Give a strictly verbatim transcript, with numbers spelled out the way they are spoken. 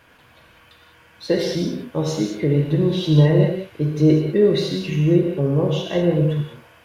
Celle-ci, ainsi que les demi-finales, étaient eux aussi jouées en manches aller-retour.